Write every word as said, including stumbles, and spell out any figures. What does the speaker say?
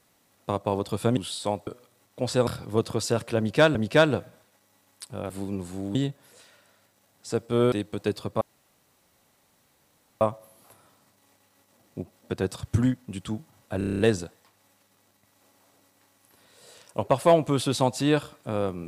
par rapport à votre famille, vous concernez votre cercle amical, amical euh, vous vous ça peut et peut-être pas, ou peut-être plus du tout à l'aise. Alors parfois on peut se sentir euh,